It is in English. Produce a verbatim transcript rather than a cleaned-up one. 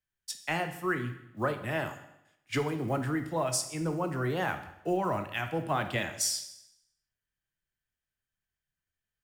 ad-free right now. Join Wondery Plus in the Wondery app or on Apple Podcasts.